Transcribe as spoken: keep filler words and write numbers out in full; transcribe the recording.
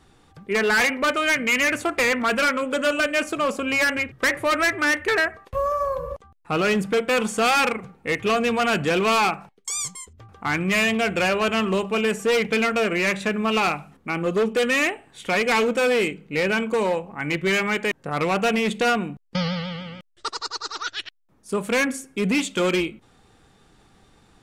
ఇక login bath నేను ఏడుస్తుంటే మధ్యలో నువ్వు గదల్లని చేస్తున్నావు సుల్లిగాన్ని. పెట్ ఫోన్ పెట్ మా ఎక్కడ. హలో ఇన్స్పెక్టర్ సార్, ఎట్లా ఉంది మన జల్వా? అన్యాయంగా డ్రైవర్ నన్ను లోపలేస్తే ఇట్లనే ఉంటుంది రియాక్షన్. మళ్ళా నన్ను వదిలితేనే స్ట్రైక్ ఆగుతుంది, లేదనుకో అన్ని పీరియడ్ అయితే తర్వాత నీ ఇష్టం. సో ఫ్రెండ్స్, ఇది స్టోరీ.